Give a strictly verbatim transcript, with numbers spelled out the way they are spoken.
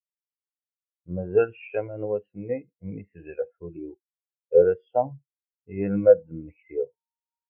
مزال ccama n wass-nni mi tejreḥ ul-iw, ar ass-a yal ma ad d-mmektiɣ.